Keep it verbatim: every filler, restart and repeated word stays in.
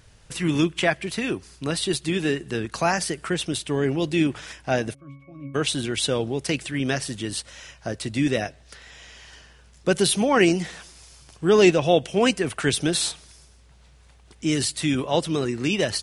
through Luke chapter two. Let's just do the, the classic Christmas story, and we'll do uh, the first twenty verses or so. We'll take three messages uh, to do that. But this morning, really the whole point of Christmas is to ultimately lead us